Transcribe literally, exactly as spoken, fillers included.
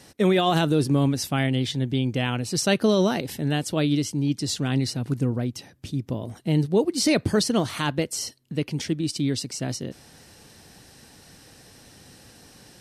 And we all have those moments, Fire Nation, of being down. It's a cycle of life. And that's why you just need to surround yourself with the right people. And what would you say a personal habit that contributes to your success is?